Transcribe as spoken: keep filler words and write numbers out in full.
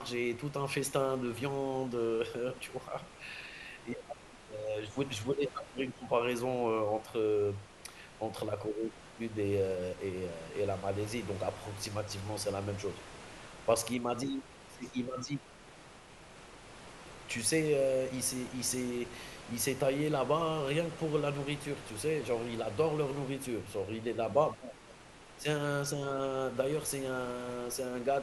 J'ai tout un festin de viande, heu, tu vois? Et heu, je voul je voulais faire une comparaison, heu, entre, heu, entre la Corée du Sud et heu et heu et la Malaisie, donc approximativement, c'est la même chose. Parce qu'il m'a dit c'est il m'a dit tu sais, heu, il s'est il s'est il s'est taillé là-bas rien que pour la nourriture, tu sais? Genre, il adore leur nourriture, genre il est là-bas, bon c'est un c'est un d'ailleurs, c'est un c'est un gars